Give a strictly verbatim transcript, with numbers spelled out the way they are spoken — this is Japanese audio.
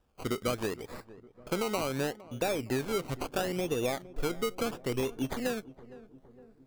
するラジオです。この前のだいごじゅうはちかいめでは、ポッドキャストでいちねん